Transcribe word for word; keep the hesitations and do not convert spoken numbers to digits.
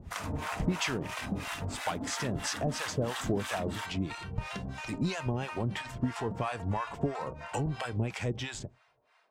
Featuring Spike Stentz S S L four thousand G, the E M I one two three four five Mark four, owned by Mike Hedges